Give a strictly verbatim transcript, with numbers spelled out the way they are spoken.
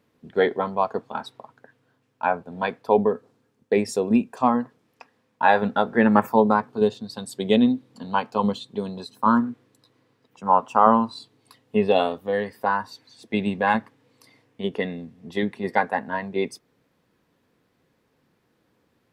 Great run blocker, pass blocker. I have the Mike Tolbert base elite card. I haven't upgraded my fullback position since the beginning, and Mike Tolbert's doing just fine. Jamal Charles, he's a very fast, speedy back. He can juke. He's got that ninety-eight.